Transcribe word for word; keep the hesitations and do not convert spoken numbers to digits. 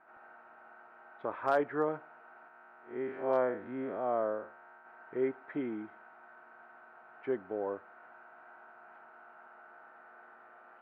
It's a Hydra H Y E R eight P jig bore.